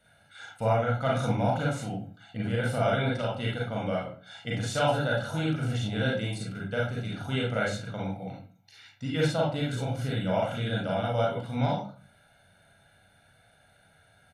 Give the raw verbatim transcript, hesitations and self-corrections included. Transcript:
waar hulle kan gemaklik voel en weer 'n verhouding met hulle apteker kan bou, en terselfdertyd goeie professionele diens en produkte teen goeie pryse te kan kom. Die eerste apteek is ongeveer 'n jaar gelede in Danabaai oopgemaak.